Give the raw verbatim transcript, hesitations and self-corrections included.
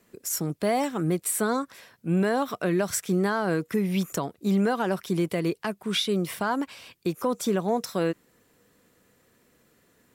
Son père, médecin, meurt lorsqu'il n'a que huit ans. Il meurt alors qu'il est allé accoucher une femme et quand il rentre